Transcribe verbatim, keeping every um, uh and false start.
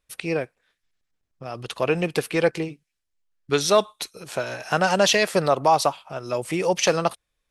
تفكيرك. بتقارني بتفكيرك ليه؟ بالظبط. فانا انا شايف ان اربعه صح. لو في اوبشن اللي انا